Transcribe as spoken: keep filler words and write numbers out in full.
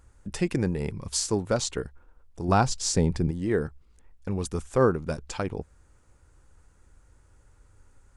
had taken the name of Sylvester, the last saint in the year, and was the third of that title.